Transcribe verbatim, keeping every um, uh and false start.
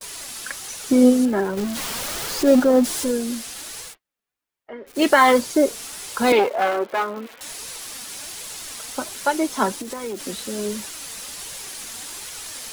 机能四个字，呃，一般是可以呃当放放在炒鸡蛋，也不是